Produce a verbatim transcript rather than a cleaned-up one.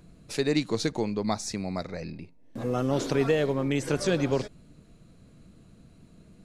Federico secondo Massimo Marrelli. La nostra idea come amministrazione è di portare